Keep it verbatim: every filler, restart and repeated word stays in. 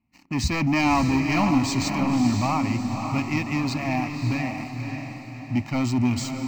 They said now the illness is still in your body, but it is at bay because of this